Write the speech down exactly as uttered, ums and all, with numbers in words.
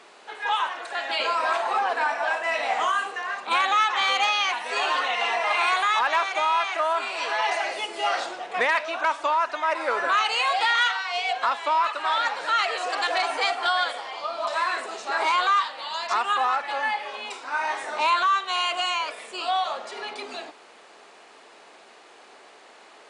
Ela merece! Ela Olha merece. a foto! Vem aqui pra foto, Marilda! Marilda! A foto, a Marilda! foto, Marilda, da vencedora! Ela... A foto! Ela merece!